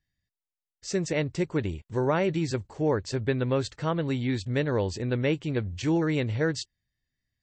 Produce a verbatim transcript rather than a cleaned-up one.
Since antiquity, varieties of quartz have been the most commonly used minerals in the making of jewelry and hairstyles.